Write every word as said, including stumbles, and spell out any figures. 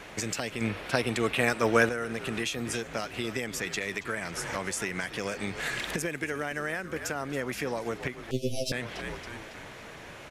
And taking take into account the weather and the conditions, but here the M C G, the ground's obviously immaculate, and there's been a bit of rain around, but um, yeah, we feel like we've picked the team.